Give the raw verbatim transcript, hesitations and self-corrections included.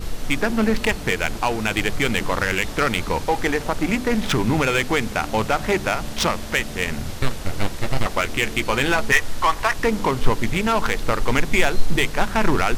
citándoles que accedan a una dirección de correo electrónico o que les faciliten su número de cuenta o tarjeta, sospechen. Para cualquier tipo de enlace, contacten con su oficina o gestor comercial de Caja Rural